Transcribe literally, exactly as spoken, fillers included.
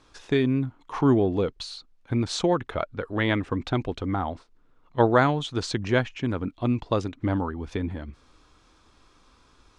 thin, cruel lips, and the sword cut that ran from temple to mouth aroused the suggestion of an unpleasant memory within him.